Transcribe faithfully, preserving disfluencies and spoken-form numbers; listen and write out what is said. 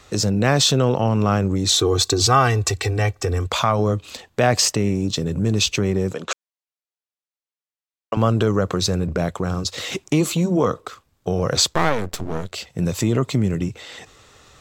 is a national online resource designed to connect and empower backstage and administrative and from underrepresented backgrounds. If you work or aspire to work in the theater community,